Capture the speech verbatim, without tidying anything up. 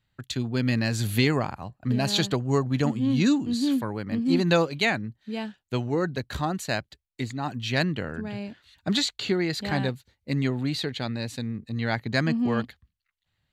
to women as virile. I mean, yeah. that's just a word we don't mm-hmm. use mm-hmm. for women, mm-hmm. even though, again, yeah. the word, the concept is not gendered. Right. I'm just curious yeah. kind of in your research on this and in your academic mm-hmm. work,